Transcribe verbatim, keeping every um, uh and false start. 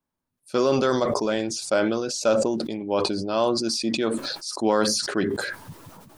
Philander McLean's family settled in what is now the city of Squaws Creek.